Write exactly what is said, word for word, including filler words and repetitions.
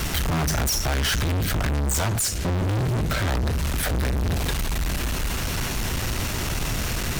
oftmals als Beispiel für einen Satz ohne Klang verwendet.